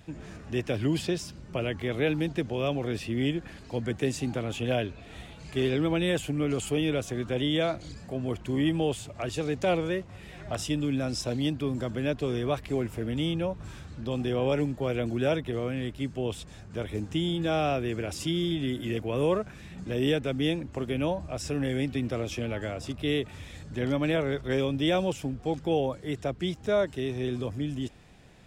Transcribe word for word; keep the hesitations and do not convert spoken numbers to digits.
de estas luces para que realmente podamos recibir competencia internacional, que de alguna manera es uno de los sueños de la Secretaría, como estuvimos ayer de tarde haciendo un lanzamiento de un campeonato de básquetbol femenino, donde va a haber un cuadrangular que va a venir equipos de Argentina, de Brasil y de Ecuador. La idea también, ¿por qué no?, hacer un evento internacional acá. Así que de alguna manera redondeamos un poco esta pista que es del dos mil diez.